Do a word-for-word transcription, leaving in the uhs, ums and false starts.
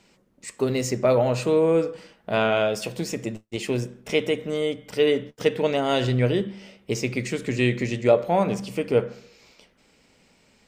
je connaissais pas grand-chose. Euh, surtout, c'était des choses très techniques, très, très tournées à ingénierie. Et c'est quelque chose que j'ai que j'ai dû apprendre. Et ce qui fait que